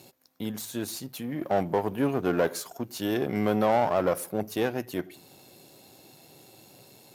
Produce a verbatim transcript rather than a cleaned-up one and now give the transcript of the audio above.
Il se situe en bordure de l'axe routier menant à la frontière Éthiopie.